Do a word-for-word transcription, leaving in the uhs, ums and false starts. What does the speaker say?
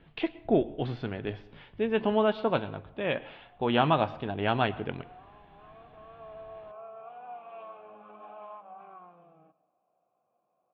結構おすすめです。全然友達とかじゃなくて、こう山が好きなら山行くでもいい。